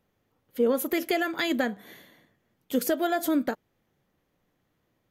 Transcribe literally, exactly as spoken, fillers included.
في وسط الكلام أيضا تكسب ولا تنطق.